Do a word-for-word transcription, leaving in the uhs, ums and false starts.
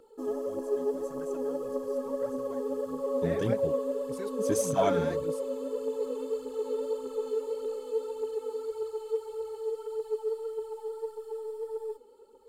Não tem como. Você sabe, né?